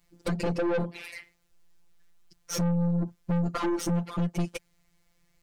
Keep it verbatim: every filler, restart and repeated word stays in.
だけど、そのカオスなパーティー